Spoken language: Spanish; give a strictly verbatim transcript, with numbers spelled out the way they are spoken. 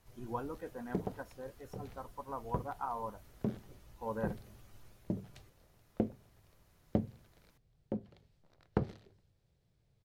igual lo que tenemos que hacer es saltar por la borda ahora. Joder.